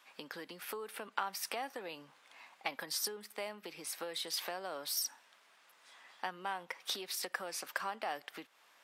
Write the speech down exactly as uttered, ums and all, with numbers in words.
including food from almsgathering, and consumes them with his virtuous fellows. A monk keeps the codes of conduct with